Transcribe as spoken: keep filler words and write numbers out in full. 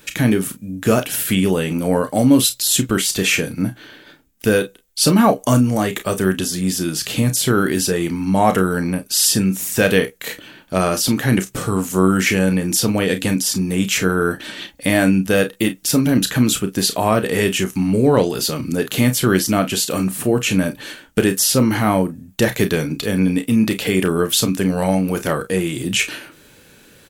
kind of gut feeling or almost superstition that somehow, unlike other diseases, cancer is a modern, synthetic, uh, some kind of perversion in some way against nature, and that it sometimes comes with this odd edge of moralism, that cancer is not just unfortunate, but it's somehow decadent and an indicator of something wrong with our age.